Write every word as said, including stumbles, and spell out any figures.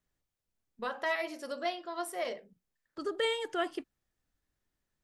Boa tarde, tudo bem com você? Tudo bem, eu tô aqui